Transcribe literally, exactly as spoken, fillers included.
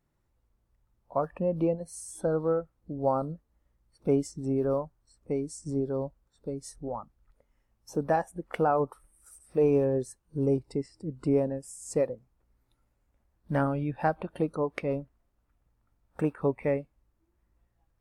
alternate D N S server one space zero space zero space one. So that's the Cloudflare's latest D N S setting. Now you have to click OK, click OK,